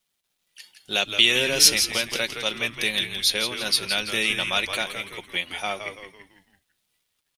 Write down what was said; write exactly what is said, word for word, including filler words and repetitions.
La piedra se encuentra actualmente en el Museo Nacional de Dinamarca en Copenhague.